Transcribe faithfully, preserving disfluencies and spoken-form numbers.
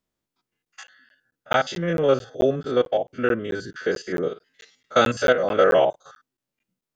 Hachimen was home to the popular music festival, Concert on the Rock.